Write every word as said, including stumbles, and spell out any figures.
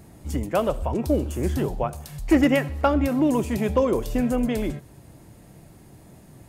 紧张的防控形势有关。这些天，当地陆陆续续都有新增病例。